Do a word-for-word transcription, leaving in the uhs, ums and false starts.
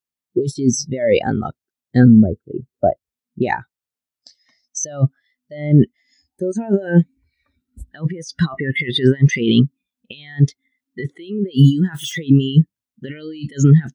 which is very unluck- unlikely, but yeah. So then those are the L P S popular characters I'm trading, and the thing that you have to trade me literally doesn't have